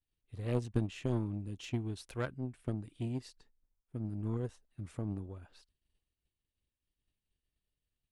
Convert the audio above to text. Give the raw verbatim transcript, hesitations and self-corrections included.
It has been shown that she was threatened from the east, from the north, and from the west.